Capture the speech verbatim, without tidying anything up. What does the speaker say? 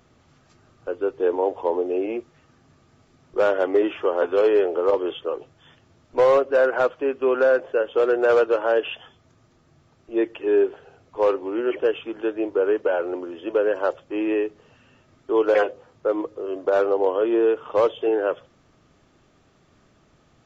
حضرت امام خامنه ای و همه شهدای انقلاب اسلامی. ما در هفته دولت در سال نود و هشت یک کارگروهی رو تشکیل دادیم برای برنامه‌ریزی برای هفته دولت و برنامه‌های خاص این هفته